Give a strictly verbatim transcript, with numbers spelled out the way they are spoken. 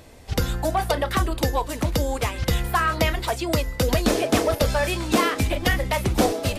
กูบ่สนดอกคำดูถูกหัวพื้นของผู้ใดสร้างแม่มันถอยชีวิตกูไม่ยิ้มเห็ดอย่างว่าสุดปริญญาเห็ดงานตั้งแต่สิบหกปี